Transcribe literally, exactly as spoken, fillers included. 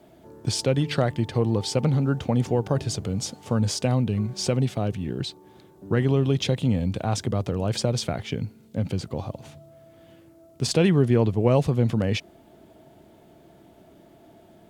The study tracked a total of seven hundred twenty-four participants for an astounding seventy-five years, regularly checking in to ask about their life satisfaction and physical health. The study revealed a wealth of information